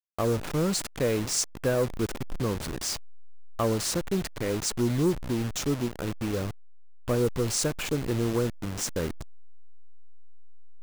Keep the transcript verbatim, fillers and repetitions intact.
Our first case dealt with hypnosis. Our second case removed the intruding idea by a perception in a waking state.